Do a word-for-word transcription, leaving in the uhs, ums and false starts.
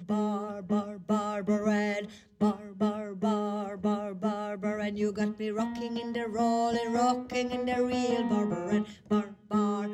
bar, bar, Barbara Ann, bar, bar, bar, bar, Barbara Ann. You got me rocking in the rolling, rocking in the real Barbara Ann, bar, bar.